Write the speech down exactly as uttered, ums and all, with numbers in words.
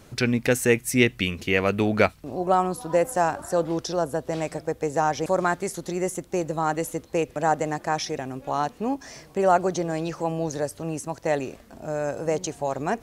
učenika sekcije Pinkijeva duga. Uglavnom su deca se odlučila za te nekakve pejzaže. Formati su trideset pet dvadeset pet, rade na kaširanom platnu. Prilagođeno je njihovom uzrastu, nismo hteli veći format.